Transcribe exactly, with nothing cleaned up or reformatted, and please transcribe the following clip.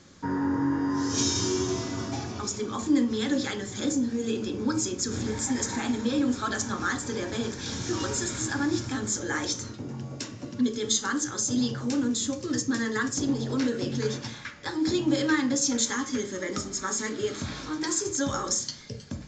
Aus dem offenen Meer durch eine Felsenhöhle in den Mondsee zu flitzen, ist für eine Meerjungfrau das Normalste der Welt. Für uns ist es aber nicht ganz so leicht. Mit dem Schwanz aus Silikon und Schuppen ist man an Land ziemlich unbeweglich. Darum kriegen wir immer ein bisschen Starthilfe, wenn es ins Wasser geht. Und das sieht so aus.